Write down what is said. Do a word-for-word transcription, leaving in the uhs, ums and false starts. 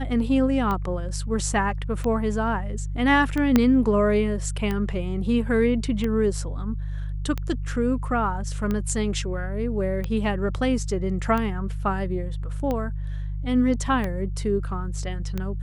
and Heliopolis were sacked before his eyes, and after an inglorious campaign he hurried to Jerusalem, took the true cross from its sanctuary where he had replaced it in triumph five years before, and retired to Constantinople.